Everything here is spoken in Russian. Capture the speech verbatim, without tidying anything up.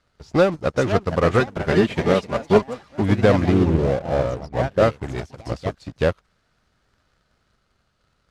сна, а также отображать приходящие на смартфон уведомления о звонках или на соцсетях.